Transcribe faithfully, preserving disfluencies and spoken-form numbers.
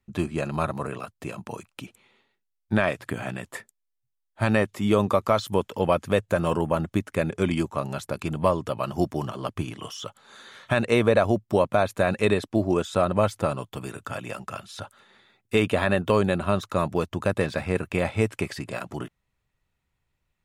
tyhjän marmorilattian poikki. Näetkö hänet? Hänet, jonka kasvot ovat vettä noruvan pitkän öljykangastakin valtavan hupun alla piilossa. Hän ei vedä huppua päästään edes puhuessaan vastaanottovirkailijan kanssa, eikä hänen toinen hanskaan puettu kätensä herkeä hetkeksikään puri.